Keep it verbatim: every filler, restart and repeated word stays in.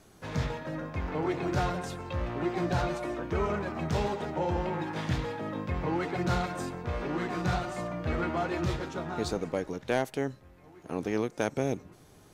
We can dance, we can dance, we're doing it from pole to pole. We can dance, we can dance, everybody look at your hands. Here's how the bike looked after. I don't think it looked that bad.